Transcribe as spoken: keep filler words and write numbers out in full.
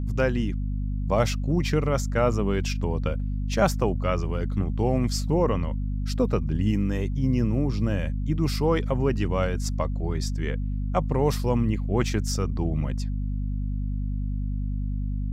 вдали. Ваш кучер рассказывает что-то, часто указывая кнутом в сторону, что-то длинное и ненужное, и душой овладевает спокойствие. О прошлом не хочется думать.